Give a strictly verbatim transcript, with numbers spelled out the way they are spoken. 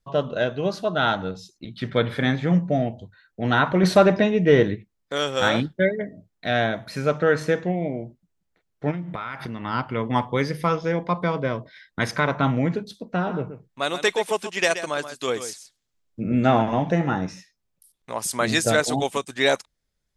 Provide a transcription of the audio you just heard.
falta é, duas rodadas e tipo a diferença de um ponto. O Napoli só depende dele. A Aham. Inter é, precisa torcer por, por um empate no Napoli, alguma coisa e fazer o papel dela. Mas cara, tá muito disputado. Mas não tem confronto direto mais dos dois. Não, não tem mais. Nossa, imagina se tivesse um Então confronto direto.